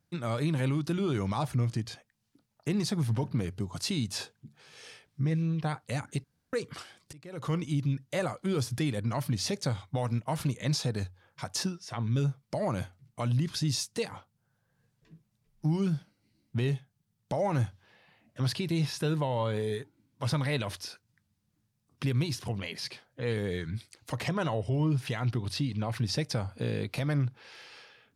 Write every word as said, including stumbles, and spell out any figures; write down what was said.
og en regel ud, det lyder jo meget fornuftigt. Endelig så kan vi få bugt med bureaukratiet. Men der er et problem. Det gælder kun i den aller yderste del af den offentlige sektor, hvor den offentlige ansatte har tid sammen med borgerne. Og lige præcis der, ude ved borgerne, er måske det sted, hvor, øh, hvor sådan en regelloft bliver mest problematisk. Øh, for kan man overhovedet fjerne bureaukrati i den offentlige sektor? Øh, kan man